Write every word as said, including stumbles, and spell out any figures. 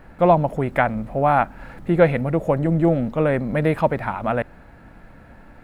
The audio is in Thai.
ก็ลองมาคุยกันเพราะว่าพี่ก็เห็นว่าทุกคนยุ่งๆก็เลยไม่ได้เข้าไปถามอะไร